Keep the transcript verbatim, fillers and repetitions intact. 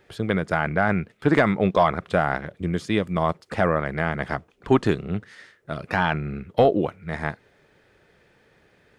ซึ่งเป็นอาจารย์ด้านพฤติกรรมองค์กรครับจาก University of North Carolina นะครับพูดถึงการโอ้อวดนะฮะ